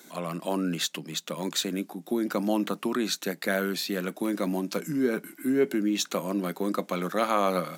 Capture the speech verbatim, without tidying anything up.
alan onnistumista? Onko se niin kuin, kuinka monta turistia käy siellä, kuinka monta yö, yöpymistä on vai kuinka paljon rahaa